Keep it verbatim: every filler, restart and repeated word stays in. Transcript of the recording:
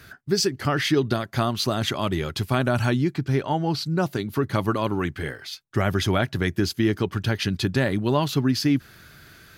Visit carshield.com slash audio to find out how you could pay almost nothing for covered auto repairs. Drivers who activate this vehicle protection today will also receive